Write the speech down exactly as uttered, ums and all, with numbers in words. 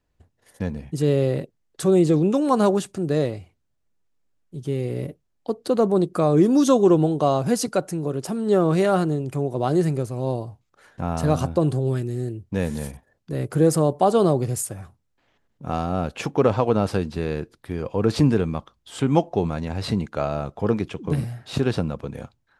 네네. 이제 저는 이제 운동만 하고 싶은데 이게 어쩌다 보니까 의무적으로 뭔가 회식 같은 거를 참여해야 하는 경우가 많이 생겨서 제가 아, 갔던 동호회는 네네. 네, 그래서 빠져나오게 됐어요. 아, 축구를 하고 나서 이제 그 어르신들은 막 술 먹고 많이 하시니까 그런 게 조금 네. 싫으셨나 보네요.